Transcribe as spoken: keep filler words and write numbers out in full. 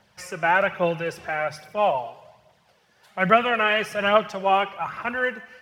sabbatical this past fall. My brother and I set out to walk one hundred